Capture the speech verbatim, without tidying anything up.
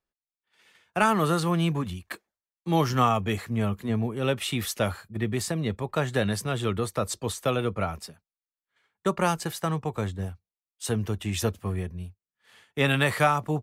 Ráno zazvoní budík. Možná bych měl k němu i lepší vztah, kdyby se mě pokaždé nesnažil dostat z postele do práce. Do práce vstanu pokaždé. Jsem totiž zodpovědný. Jen nechápu,